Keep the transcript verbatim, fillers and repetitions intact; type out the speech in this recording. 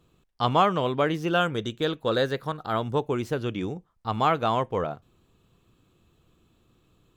আমাৰ নলবাৰী জিলাৰ medical college এখন আৰম্ভ কৰিছে যদিও আমাৰ গাঁৱৰ পৰা